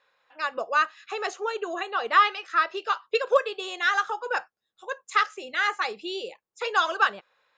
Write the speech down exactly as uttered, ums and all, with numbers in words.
งานบอกว่าให้มาช่วยดูให้หน่อยได้ไหมคะพี่ก็พี่ก็พูดดีๆนะแล้วเขาก็แบบเขาก็ชักสีหน้าใส่พี่ใช่น้องหรือเปล่าเนี่ย